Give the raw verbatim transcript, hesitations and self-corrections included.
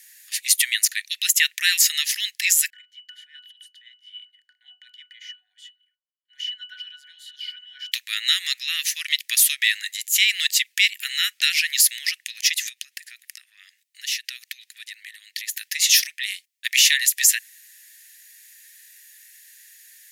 из Тюменской области отправился на фронт из-за кредитов и отсутствия денег, но погиб еще осенью. Мужчина даже развелся с женой, чтобы она могла оформить пособие на детей, но теперь она даже не сможет получить выплаты как вдова. На счетах долг в один миллион триста тысяч рублей. Обещали списать